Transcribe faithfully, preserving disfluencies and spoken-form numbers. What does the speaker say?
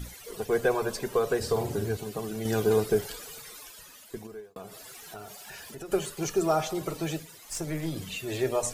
takový tematicky pojatý song, takže jsem tam zmínil tyhle ty figury. Je to troš, trošku zvláštní, protože se vyvíjíš, že vlastně